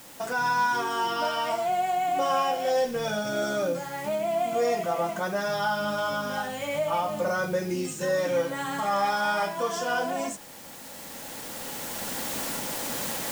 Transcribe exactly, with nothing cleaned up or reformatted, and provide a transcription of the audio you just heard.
Marlene, venga bacana, Abraham misère, Atoshamis.